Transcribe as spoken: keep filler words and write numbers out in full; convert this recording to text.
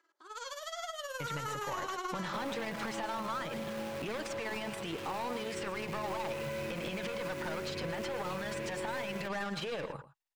Support. one hundred percent online. You'll experience the all-new Cerebral Way, an innovative approach to mental wellness designed around you.